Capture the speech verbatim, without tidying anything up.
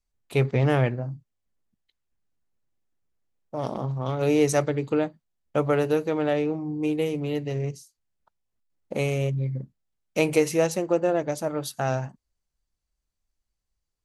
Qué pena, ¿verdad? Ajá, oye, esa película, lo peor de todo es que me la vi un miles y miles de veces. Eh, ¿En qué ciudad se encuentra la Casa Rosada?